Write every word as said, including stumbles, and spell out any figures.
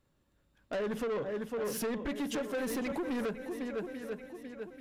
Aí ele falou, aí ele falou sempre que te oferecerem comida, comida, comida, comida.